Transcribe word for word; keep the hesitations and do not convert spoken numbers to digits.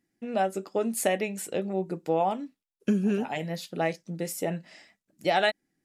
also Grundsettings irgendwo geboren. Mhm. Der eine ist vielleicht ein bisschen, ja, allein